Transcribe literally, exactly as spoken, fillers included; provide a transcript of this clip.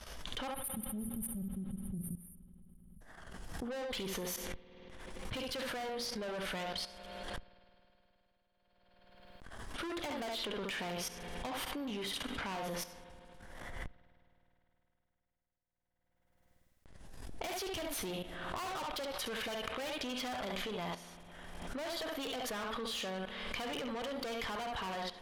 Wall pieces, picture frames, mirror frames. Fruit and vegetable trays, often used for prizes. As you can see, all objects reflect great detail and finesse. Most of the examples shown carry a modern-day color palette